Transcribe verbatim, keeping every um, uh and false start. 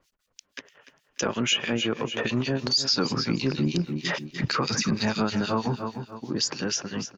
Don't share your opinions so freely, because you never know who is listening.